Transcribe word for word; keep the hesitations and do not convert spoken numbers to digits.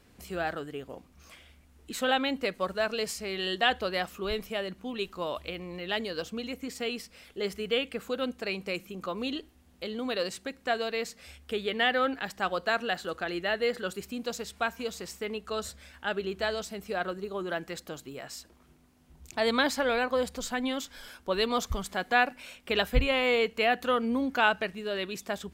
Ciudad Rodrigo. Y solamente por darles el dato de afluencia del público en el año dos mil dieciséis, les diré que fueron treinta y cinco mil el número de espectadores que llenaron hasta agotar las localidades, los distintos espacios escénicos habilitados en Ciudad Rodrigo durante estos días. Además, a lo largo de estos años podemos constatar que la Feria de Teatro nunca ha perdido de vista su